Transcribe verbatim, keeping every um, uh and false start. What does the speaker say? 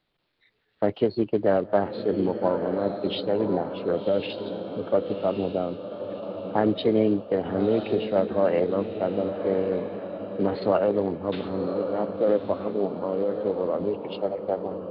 و کسی که در بحث مقاومت بیشتری نقش را داشت نکاتی فرمودند. همچنین به همه کشورها اعلام کردند که مسائل اونها به هم ربط داره، با همون آیات قرآنی اشاره کردند.